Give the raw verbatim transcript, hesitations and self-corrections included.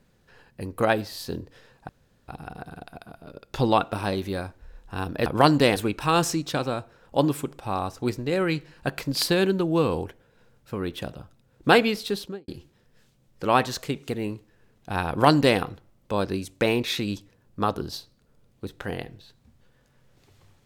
and grace and uh, polite behaviour. Um, run down as we pass each other on the footpath with nary a concern in the world for each other. Maybe it's just me, that I just keep getting uh, run down by these banshee mothers with prams.